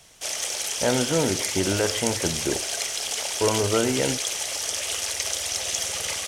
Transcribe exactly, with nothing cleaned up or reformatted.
Amzun deg tillas i nteddu, ur neẓri amek.